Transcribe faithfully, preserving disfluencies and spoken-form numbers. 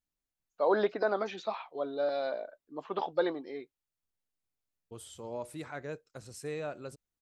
فقول لي كده انا ماشي صح ولا المفروض اخد بالي من ايه؟ بص، هو في حاجات اساسيه لازم